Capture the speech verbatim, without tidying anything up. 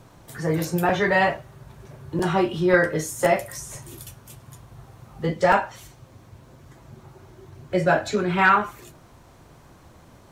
because I just measured it, and the height here is six. The depth is about two and a half.